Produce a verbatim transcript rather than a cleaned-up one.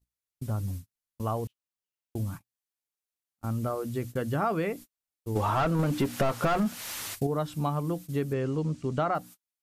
danau, laut, sungai. Anda ojek ke Jawa, Tuhan menciptakan uras makhluk je belum tu darat.